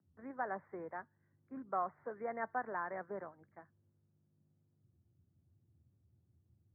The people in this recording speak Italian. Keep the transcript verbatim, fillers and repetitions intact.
Arriva la sera, il boss viene a parlare a Veronica.